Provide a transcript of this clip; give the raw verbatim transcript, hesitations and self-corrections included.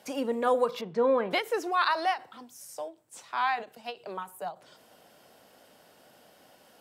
to even know what you're doing. This is why I left. I'm so tired of hating myself.